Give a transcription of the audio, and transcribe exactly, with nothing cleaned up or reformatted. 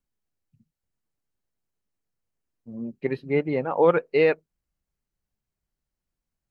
हम्म, Chris Gayle ही है ना। और ए,